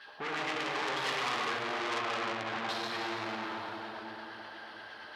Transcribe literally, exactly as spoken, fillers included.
When we